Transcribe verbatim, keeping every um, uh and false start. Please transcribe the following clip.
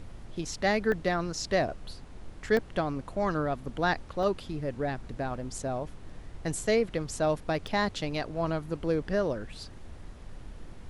He staggered down the steps, tripped on the corner of the black cloak he had wrapped about himself, and saved himself by catching at one of the blue pillars.